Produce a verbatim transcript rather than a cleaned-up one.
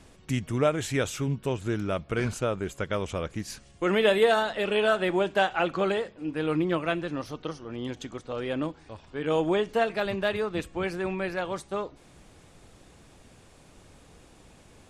Titulares y asuntos de la prensa destacados a la Kiss. Pues mira, día Herrera de vuelta al cole de los niños grandes, nosotros, los niños chicos todavía no, oh. pero vuelta al calendario después de un mes de agosto